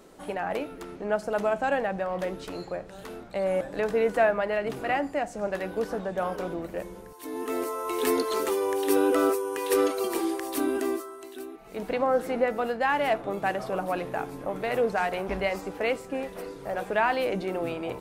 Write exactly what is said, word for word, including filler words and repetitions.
Macchinari. Nel nostro laboratorio ne abbiamo ben cinque. E le utilizziamo in maniera differente a seconda del gusto che dobbiamo produrre. Il primo consiglio che voglio dare è puntare sulla qualità, ovvero usare ingredienti freschi, naturali e genuini.